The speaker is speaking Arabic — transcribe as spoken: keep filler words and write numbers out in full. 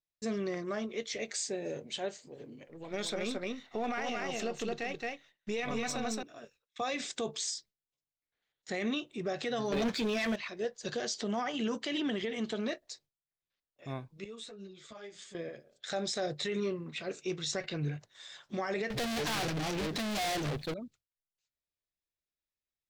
اذا تسعة اتش اكس مش عارف اربعمية وسبعين. هو معايا في اللابتوب بتاعي بيعمل مثلا مثلا خمسة توبس، فاهمني؟ يبقى كده هو ممكن يعمل حاجات ذكاء اصطناعي لوكالي من غير انترنت. اه بيوصل للفايف خمسة تريليون مش عارف ايه بير سكند. ده معالجات تانية اعلى، معالجات تانية اعلى كده.